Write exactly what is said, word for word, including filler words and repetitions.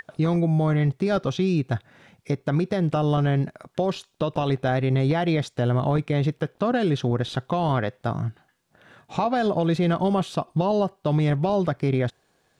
jonkunmoinen tieto siitä, että miten tällainen post-totalitäärinen järjestelmä oikein sitten todellisuudessa kaadetaan. Havel oli siinä omassa vallattomien valtakirjassa